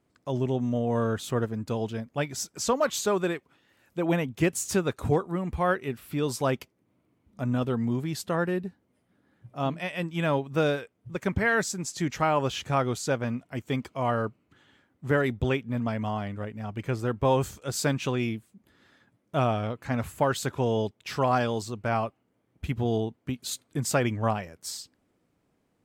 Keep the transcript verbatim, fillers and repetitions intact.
a little more sort of indulgent. Like so much so that it that when it gets to the courtroom part, it feels like another movie started. Um, and, and you know the the comparisons to Trial of the Chicago Seven, I think, are very blatant in my mind right now because they're both essentially uh, kind of farcical trials about people be inciting riots.